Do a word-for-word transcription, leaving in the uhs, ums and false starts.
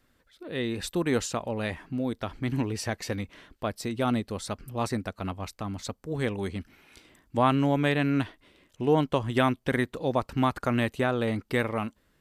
Ei studiossa ole muita minun lisäkseni, paitsi Jani tuossa lasin takana vastaamassa puheluihin, vaan nuo meidän luontojantterit ovat matkanneet jälleen kerran